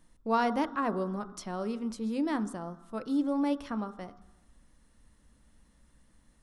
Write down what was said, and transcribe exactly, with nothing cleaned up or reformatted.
Why, that I will not tell even to you, ma'amselle, for evil may come of it.